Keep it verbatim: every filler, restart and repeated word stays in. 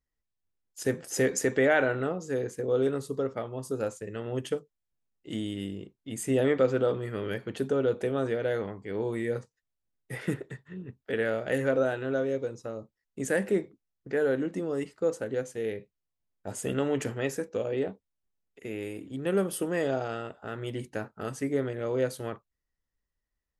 se, se, se pegaron, ¿no? Se, se volvieron súper famosos hace no mucho. Y, y sí, a mí me pasó lo mismo. Me escuché todos los temas y ahora como que, uy, Dios. Pero es verdad, no lo había pensado. Y sabes que, claro, el último disco salió hace, hace no muchos meses todavía. Eh, y no lo sumé a, a mi lista, así que me lo voy a sumar.